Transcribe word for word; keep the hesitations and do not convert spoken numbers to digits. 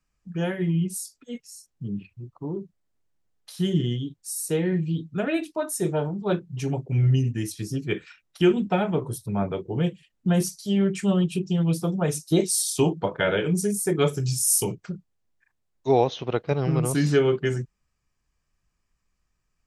Gary speaks específico que serve. Na verdade, pode ser, vai, vamos falar de uma comida específica que eu não estava acostumado a comer, mas que ultimamente eu tenho gostado mais, que é sopa, cara. Eu não sei se você gosta de sopa. Gosto pra Eu caramba, não sei se é nossa. uma coisa